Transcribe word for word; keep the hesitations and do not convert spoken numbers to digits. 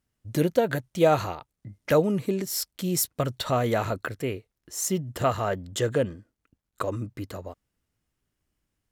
द्रुतगत्याः downhill स्कीस्पर्धायाः कृते सिद्धः जगन् कम्पितवान्।